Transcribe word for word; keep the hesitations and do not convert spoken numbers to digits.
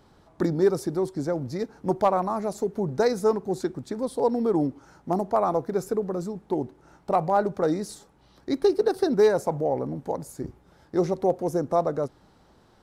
primeira, se Deus quiser, um dia. No Paraná, já sou por dez anos consecutivos, eu sou a número um. Mas no Paraná, eu queria ser o Brasil todo. Trabalho para isso. E tem que defender essa bola, não pode ser. Eu já estou aposentado,